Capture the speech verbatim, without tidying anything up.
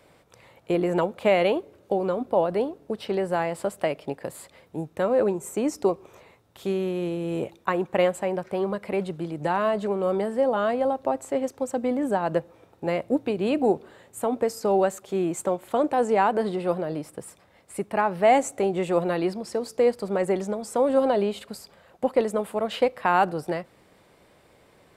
Eles não querem ou não podem utilizar essas técnicas. Então, eu insisto que a imprensa ainda tem uma credibilidade, um nome a zelar e ela pode ser responsabilizada, né? O perigo são pessoas que estão fantasiadas de jornalistas, se travestem de jornalismo seus textos, mas eles não são jornalísticos porque eles não foram checados, né?